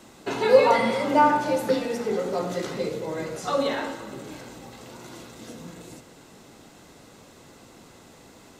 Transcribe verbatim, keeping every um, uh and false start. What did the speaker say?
Well, in that case, the newspaper club did pay for it. Oh, yeah.